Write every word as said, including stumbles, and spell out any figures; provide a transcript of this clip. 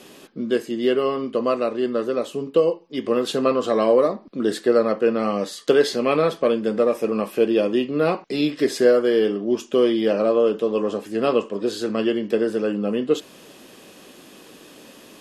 decidieron tomar las riendas del asunto y ponerse manos a la obra. Les quedan apenas tres semanas para intentar hacer una feria digna y que sea del gusto y agrado de todos los aficionados, porque ese es el mayor interés del ayuntamiento.